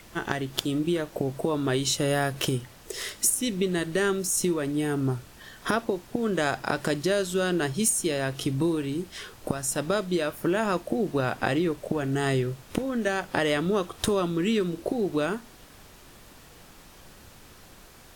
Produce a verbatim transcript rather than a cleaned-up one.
alikimbia kuokoa maisha yake. Si binadamu, si wanyama. Hapo punda akajazwa na hisia ya kiburi kwa sababu ya furaha kubwa aliyokuwa nayo. Punda aliamua kutoa mlio mkubwa